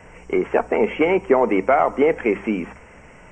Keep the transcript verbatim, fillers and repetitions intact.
Et certains chiens qui ont des peurs bien précises.